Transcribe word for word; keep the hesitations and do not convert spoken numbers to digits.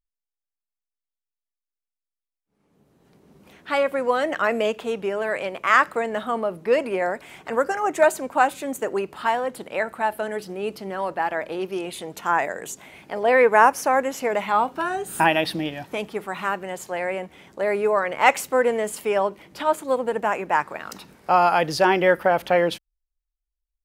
Hi everyone, I'm May K. Beeler in Akron, the home of Goodyear, and we're going to address some questions that we pilots and aircraft owners need to know about our aviation tires. And Larry Rapsard is here to help us. Hi, nice to meet you. Thank you for having us, Larry. And Larry, you are an expert in this field. Tell us a little bit about your background. Uh, I designed aircraft tires